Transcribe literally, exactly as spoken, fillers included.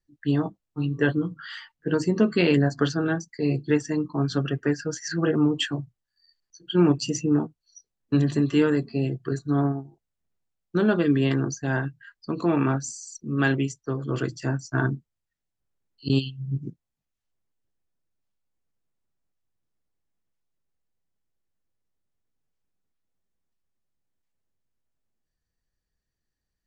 mío o interno, pero siento que las personas que crecen con sobrepeso sí sufren mucho, sufren muchísimo, en el sentido de que pues no, no lo ven bien, o sea, son como más mal vistos, lo rechazan y